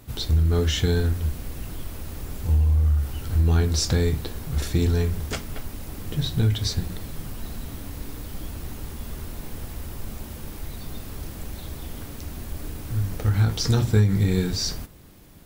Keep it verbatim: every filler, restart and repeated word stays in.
It's an emotion or a mind state, a feeling, just noticing. Perhaps nothing is